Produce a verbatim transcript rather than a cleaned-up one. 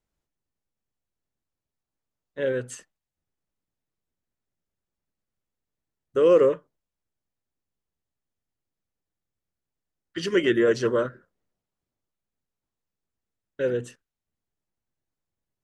Evet. Doğru. Gücü mü geliyor acaba? Evet.